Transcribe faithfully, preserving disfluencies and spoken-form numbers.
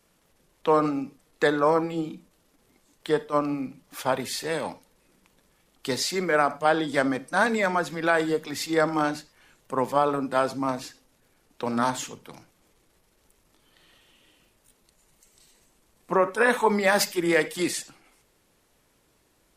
τον τελώνη και τον Φαρισαίο. Και σήμερα πάλι για μετάνοια μας μιλάει η Εκκλησία μας, προβάλλοντάς μας τον άσωτο. Προτρέχω μιας Κυριακής